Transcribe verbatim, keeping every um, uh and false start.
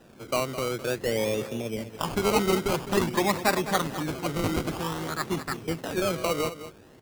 Tonto, trate, se muere. Ah, perdón, doctor. ¿Cómo está Richard después de lo que es una racista? Está bien, está bien.